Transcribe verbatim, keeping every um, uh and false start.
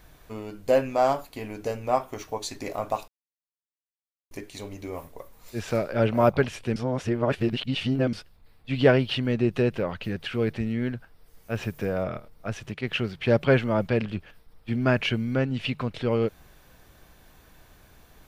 euh, Danemark, et le Danemark, je crois que c'était un partout. Peut-être qu'ils ont mis deux un, quoi. C'est ça. Ah, je me rappelle, c'était c'est vrai, c'était des Finams, du Gary qui met des têtes alors qu'il a toujours été nul. Ah, c'était euh, ah, c'était quelque chose. Puis après, je me rappelle du, du match magnifique contre le